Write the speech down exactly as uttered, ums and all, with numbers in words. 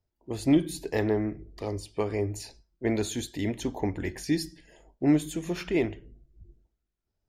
Was nützt einem Transparenz, wenn das System zu komplex ist, um es zu verstehen?